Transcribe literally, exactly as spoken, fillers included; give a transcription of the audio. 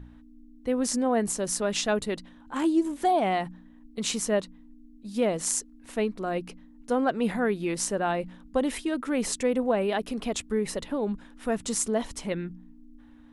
There was no answer, so I shouted, "Are you there?" And she said, "Yes," faint-like. "Don't let me hurry you," said I, "but if you agree straight away I can catch Bruce at home, for I've just left him."